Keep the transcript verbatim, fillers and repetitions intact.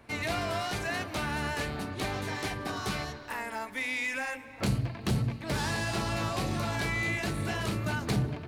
Yours and mine, yours and mine. And I'm feeling glad all over in summer.